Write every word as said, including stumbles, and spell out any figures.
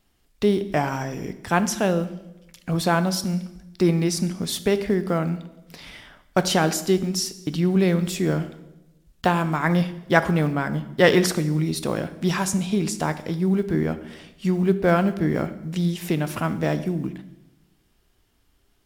Det er Grantræet hos Andersen, det er Nissen hos Spækhøkeren og Charles Dickens Et juleeventyr. Der er mange, jeg kunne nævne mange. Jeg elsker julehistorier. Vi har sådan en hel stak af julebøger, julebørnebøger, vi finder frem hver jul.